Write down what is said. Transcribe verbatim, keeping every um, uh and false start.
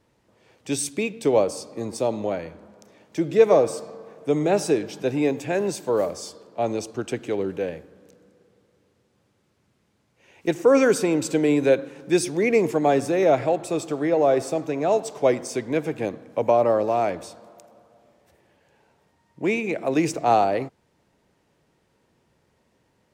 to speak to us in some way, to give us the message that he intends for us on this particular day. It further seems to me that this reading from Isaiah helps us to realize something else quite significant about our lives. We, at least I,